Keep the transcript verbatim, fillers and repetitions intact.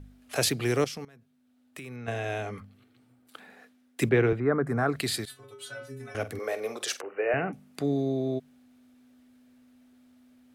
θα συμπληρώσουμε την, ε, την περιοδεία με την άλκηση στο ψάρτη, την αγαπημένη μου, τη σπουδαία, που